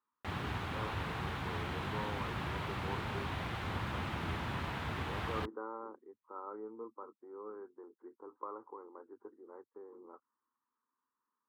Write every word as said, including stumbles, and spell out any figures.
Ahorita estaba viendo el partido de- del Crystal Palace con el Manchester United en la